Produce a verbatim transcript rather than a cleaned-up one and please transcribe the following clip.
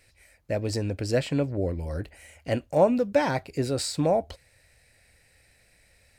that was in the possession of Warlord, and on the back is a small